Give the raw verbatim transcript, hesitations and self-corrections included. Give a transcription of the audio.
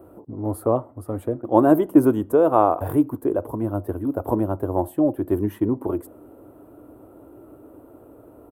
Bonsoir, bonsoir Michel. On invite les auditeurs à réécouter la première interview, ta première intervention. Tu étais venu chez nous pour expliquer.